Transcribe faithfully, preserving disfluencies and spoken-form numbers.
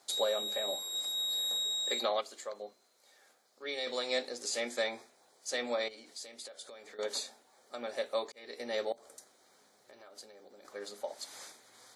display on the panel. Acknowledge the trouble. Re-enabling it is the same thing, same way, same steps going through it. I'm going to hit OK to enable, and now it's enabled and it clears the faults.